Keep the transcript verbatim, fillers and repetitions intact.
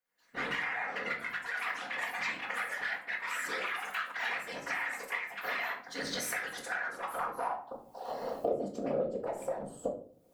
Existe uma medicação